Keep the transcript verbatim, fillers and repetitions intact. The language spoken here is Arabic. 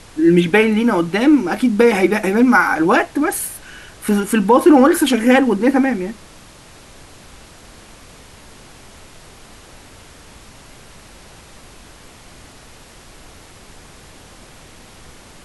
مش باين لينا قدام، اكيد باين هيبان هيبان مع الوقت، بس في, في الباطن هو لسه شغال والدنيا تمام يعني.